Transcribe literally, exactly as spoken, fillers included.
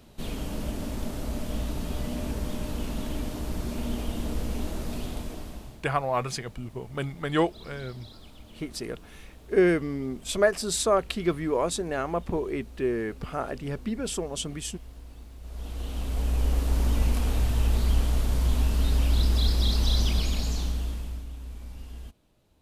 Det har nogle andre ting at byde på. Men, men jo. Øh... Helt sikkert. Øhm, som altid, så kigger vi jo også nærmere på et øh, par af de her bipersoner, som vi synes...